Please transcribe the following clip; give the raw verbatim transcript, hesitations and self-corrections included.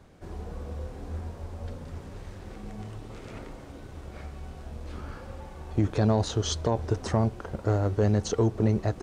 You can also stop the trunk uh, when it's opening at